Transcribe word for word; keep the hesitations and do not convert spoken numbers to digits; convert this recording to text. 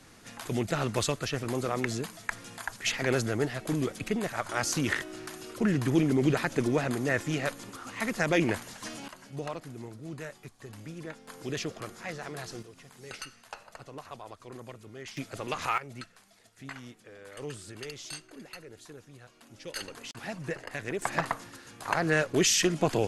في منتهى البساطه. شايف المنظر عامل ازاي؟ مفيش حاجه نازله منها، كله كأنك على السيخ. كل الدهون اللي موجوده حتى جواها منها فيها حاجتها باينه. البهارات اللي موجوده، التتبيله، وده شكرا. عايز اعملها سندوتشات ماشي، اطلعها مع مكرونه برده ماشي، اطلعها عندي في رز ماشي، كل حاجه نفسنا فيها ان شاء الله ماشي. وهبدا اغرفها على وش البطاطا.